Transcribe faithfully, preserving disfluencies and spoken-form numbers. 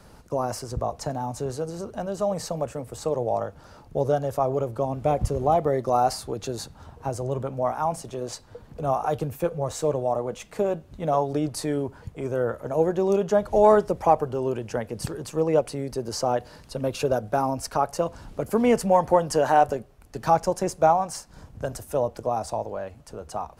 glass is about ten ounces, and there's, and there's only so much room for soda water. Well, then if I would have gone back to the library glass, which is has a little bit more ounceages, you know, I can fit more soda water, which could, you know, lead to either an over-diluted drink or the proper diluted drink. It's, it's really up to you to decide to make sure that balanced cocktail. But for me, it's more important to have the, the cocktail taste balance than to fill up the glass all the way to the top.